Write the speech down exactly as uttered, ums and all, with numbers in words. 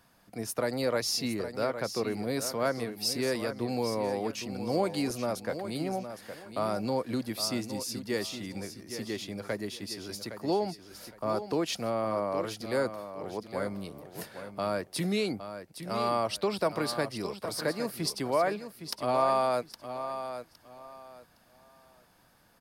стране Россия, стране да, Россия, который мы да, с вами мы все, с вами я думаю, все, очень я многие из нас, как минимум, нас, как минимум а, но люди все а, здесь сидящие, сидящие, сидящие и находящиеся за стеклом, стеклом а, точно а, разделяют, разделяют вот мое мнение. Вот мое а, Тюмень, а, Тюмень а, что же там происходило? А, что происходил, происходил фестиваль, фестиваль а, а,